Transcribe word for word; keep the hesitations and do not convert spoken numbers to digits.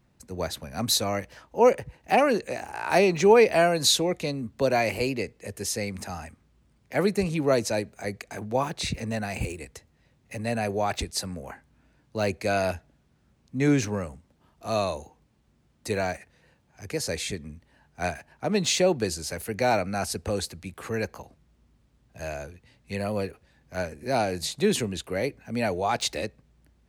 The West Wing. I'm sorry. Or Aaron, I enjoy Aaron Sorkin, but I hate it at the same time. Everything he writes, I, I, I watch and then I hate it. And then I watch it some more. Like uh, Newsroom. Oh, did I? I guess I shouldn't. Uh, I'm in show business. I forgot I'm not supposed to be critical. Uh, you know, uh, uh, Newsroom is great. I mean, I watched it.